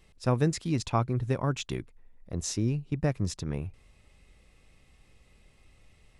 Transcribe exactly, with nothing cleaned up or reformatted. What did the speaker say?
Salvinsky is talking to the Archduke, and see, he beckons to me.